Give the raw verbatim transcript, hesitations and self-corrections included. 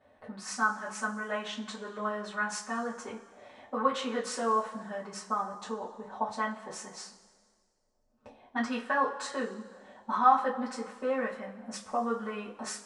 Wickham's son had some relation to the lawyer's rascality, of which he had so often heard his father talk with hot emphasis. And he felt, too, a half-admitted fear of him as probably a